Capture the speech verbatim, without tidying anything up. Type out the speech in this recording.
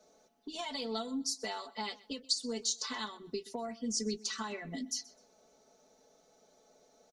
He had a loan spell at Ipswich Town before his retirement.